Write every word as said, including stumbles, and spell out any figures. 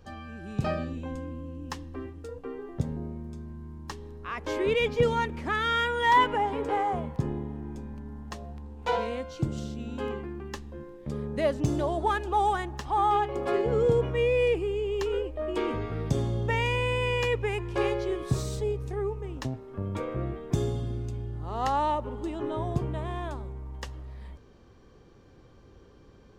I treated you unkindly, baby. Can't you see? There's no one more important to me. Baby, can't you see through me? Ah, but we're alone now.